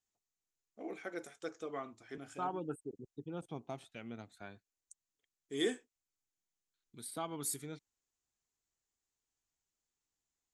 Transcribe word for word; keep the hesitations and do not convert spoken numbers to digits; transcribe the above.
اول حاجه تحتاج طبعا طحينه مش خام. صعبة بس بس في ناس ما بتعرفش تعملها في ساعات. ايه؟ مش صعبة بس في ناس.